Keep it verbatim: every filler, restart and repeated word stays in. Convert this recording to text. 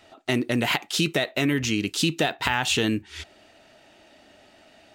and, and to ha- keep that energy, to keep that passion.